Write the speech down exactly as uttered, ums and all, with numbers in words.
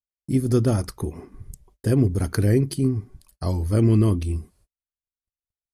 I w dodatku: temu brak ręki, a owemu nogi.